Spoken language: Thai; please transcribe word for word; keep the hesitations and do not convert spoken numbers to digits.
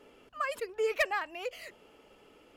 ไม่ถึงดีขนาดนี้